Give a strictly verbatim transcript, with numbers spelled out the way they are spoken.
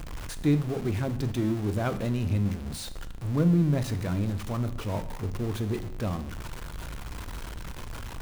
did what we had to do without any hindrance, and when we met again at one o'clock reported it done.